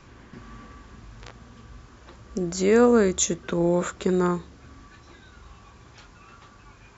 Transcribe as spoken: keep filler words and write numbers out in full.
дело ичитовкина